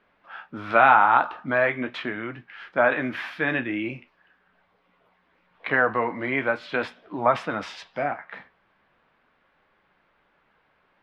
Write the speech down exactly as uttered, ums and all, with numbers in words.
that magnitude, that infinity, care about me, that's just less than a speck.